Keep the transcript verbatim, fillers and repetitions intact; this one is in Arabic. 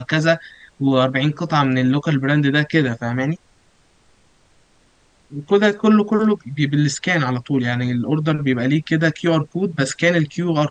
كذا، و40 قطعة من اللوكال براند ده كده، فاهماني؟ وكده كله كله بي- بالسكان على طول، يعني الاوردر بيبقى ليه كده كيو ار كود، بسكان الكيو ار